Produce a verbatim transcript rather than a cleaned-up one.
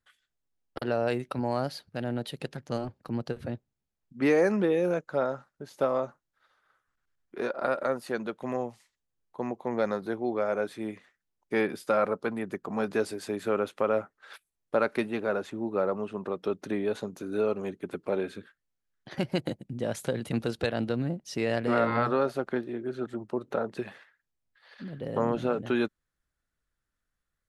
Hola David, ¿cómo vas? Buenas noches, ¿qué tal todo? ¿Cómo te fue? Bien, bien, acá estaba eh, a- ansiando como, como con ganas de jugar, así que estaba arrepentido como desde hace seis horas para, para que llegaras y jugáramos un rato de trivias antes de dormir, ¿qué te parece? Ya está el tiempo esperándome. Sí, dale de una. Claro, hasta que llegues es lo importante. Dale de una, Vamos de a, tú una. ya